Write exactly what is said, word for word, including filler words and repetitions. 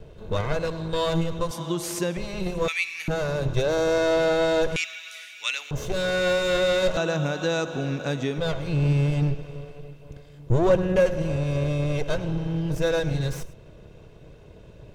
وعلى الله قصد السبيل ومنها جائر ولو شاء لهداكم أجمعين هو الذي أنزل من السماء